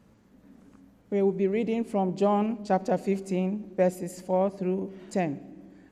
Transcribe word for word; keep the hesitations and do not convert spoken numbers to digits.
We will be reading from John chapter fifteen, verses four through ten.